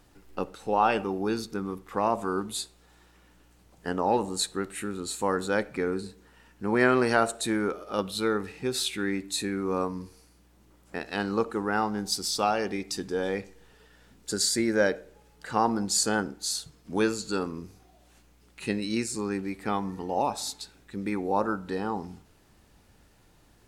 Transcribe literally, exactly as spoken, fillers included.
apply the wisdom of Proverbs and all of the scriptures as far as that goes. And we only have to observe history to um, and look around in society today to see that common sense, wisdom can easily become lost, can be watered down.